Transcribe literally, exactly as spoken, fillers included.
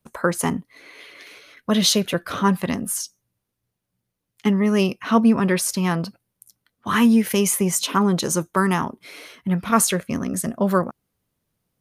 person? What has shaped your confidence? And really help you understand why you face these challenges of burnout and imposter feelings and overwhelm.